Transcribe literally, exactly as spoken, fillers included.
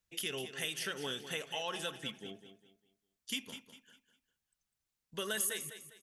Kittle, pay Trent Williams, pay all these other people, keep him. But let's say